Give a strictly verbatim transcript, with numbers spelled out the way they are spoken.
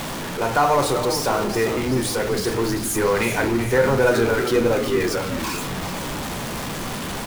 La tavola sottostante illustra queste posizioni all'interno della gerarchia della Chiesa.